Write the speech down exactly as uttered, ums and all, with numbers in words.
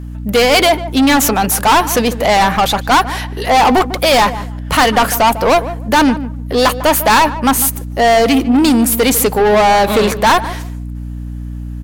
Det er det ingen som ønsker, så vidt jeg har sjekket. Abort er per dags dato den letteste, mest, minst risikofylte